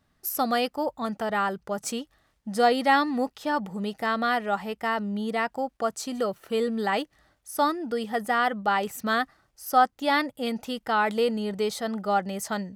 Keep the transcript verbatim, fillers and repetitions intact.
समयको अन्तरालपछि, जयराम मुख्य भूमिकामा रहेका मीराको पछिल्लो फिल्मलाई सन् दुई हजार बाइसमा सत्यान एन्थिकाडले निर्देशन गर्नेछन्।